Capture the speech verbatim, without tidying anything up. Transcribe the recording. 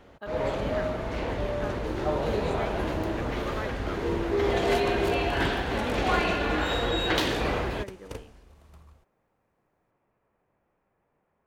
Ready to leave.